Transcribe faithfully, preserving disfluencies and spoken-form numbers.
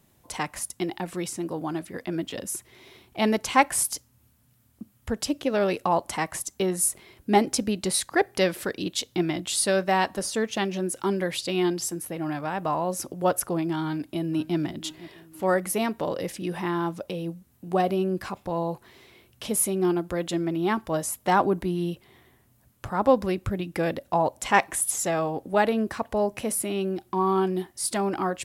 text in every single one of your images. And the text, particularly alt text, is meant to be descriptive for each image so that the search engines understand, since they don't have eyeballs, what's going on in the image. For example, if you have a wedding couple kissing on a bridge in Minneapolis, that would be probably pretty good alt text. So wedding couple kissing on Stone Arch